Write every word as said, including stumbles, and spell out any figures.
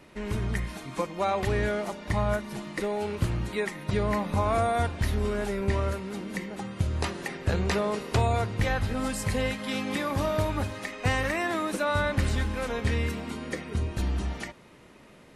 But while we're apart, don't give your heart to anyone. And don't forget who's taking you home and in whose arms you're gonna be.